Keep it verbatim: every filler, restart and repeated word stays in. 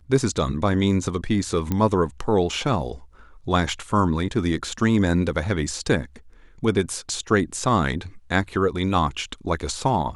This is done by means of a piece of mother-of-pearl shell, lashed firmly to the extreme end of a heavy stick, with its straight side accurately notched like a saw.